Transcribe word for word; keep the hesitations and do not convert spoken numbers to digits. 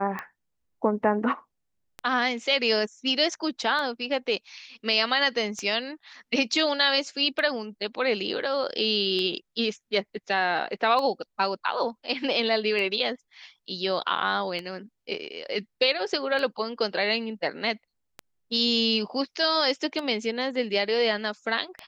contando. Ah, en serio, sí lo he escuchado, fíjate, me llama la atención. De hecho, una vez fui y pregunté por el libro y, y es- ya está, estaba ago- agotado en, en las librerías. Y yo, ah, bueno, eh, eh, pero seguro lo puedo encontrar en internet. Y justo esto que mencionas del diario de Ana Frank.